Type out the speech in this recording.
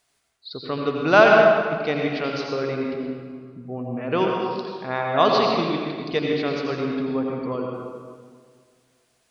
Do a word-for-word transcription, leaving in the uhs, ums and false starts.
So from the blood it can be transferred into bone marrow, and also it can be, it can be transferred into what we call